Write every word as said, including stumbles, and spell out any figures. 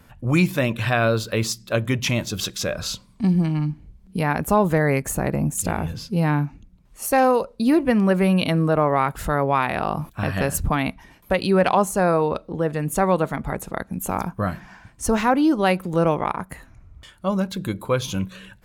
we think has a, a good chance of success. Mm-hmm. Yeah, it's all very exciting stuff. Yeah. So you had been living in Little Rock for a while I at had. this point, but you had also lived in several different parts of Arkansas. Right. So how do you like Little Rock? Oh, that's a good question.